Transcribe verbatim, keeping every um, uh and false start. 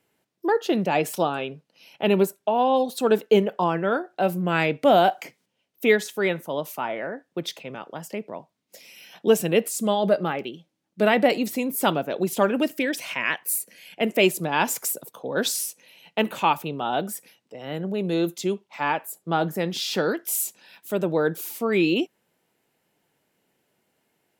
merchandise line. And it was all sort of in honor of my book, Fierce, Free, and Full of Fire, which came out last April. Listen, it's small but mighty, but I bet you've seen some of it. We started with Fierce hats and face masks, of course, and coffee mugs. Then we moved to hats, mugs, and shirts for the word free.